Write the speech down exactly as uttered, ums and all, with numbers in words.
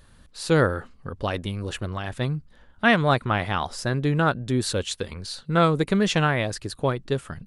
"Sir," replied the Englishman, laughing, "I am like my house, and do not do such things. No, the commission I ask is quite different.